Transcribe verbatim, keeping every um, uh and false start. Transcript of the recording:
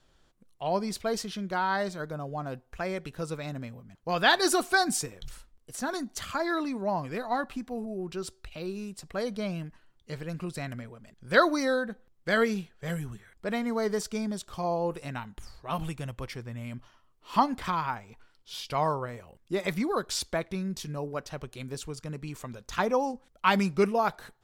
All these PlayStation guys are going to want to play it because of anime women. Well, that is offensive. It's not entirely wrong. There are people who will just pay to play a game if it includes anime women. They're weird. Very, very weird. But anyway, this game is called, and I'm probably going to butcher the name, Honkai Star Rail. Yeah, if you were expecting to know what type of game this was going to be from the title, I mean, good luck.